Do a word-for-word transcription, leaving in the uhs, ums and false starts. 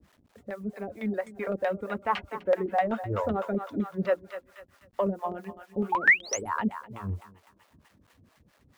semmoisena yllästi oteltuna tähtipölynä ja Joo. saa kaikki ihmiset olemaan nyt unionissejään.